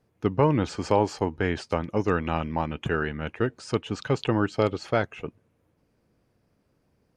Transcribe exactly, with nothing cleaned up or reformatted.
The bonus is also based on other non-monetary metrics such as customer satisfaction.